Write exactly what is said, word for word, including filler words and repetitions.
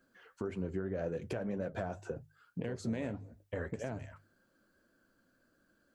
version of your guy that got me in that path to Eric's the man. Eric is yeah. the man.